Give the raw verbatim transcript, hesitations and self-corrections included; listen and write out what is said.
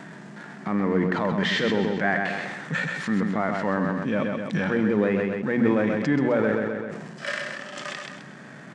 I don't know what you call it, the shuttle back from the platform. Yep. Yep. Yeah. Rain delay. Rain delay due to weather.